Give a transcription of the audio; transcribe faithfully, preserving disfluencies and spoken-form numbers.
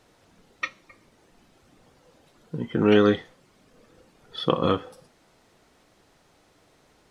You can really sort of